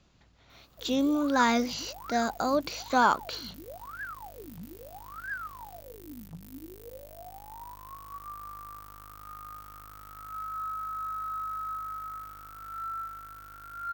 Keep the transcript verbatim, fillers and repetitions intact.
Jim likes the old socks.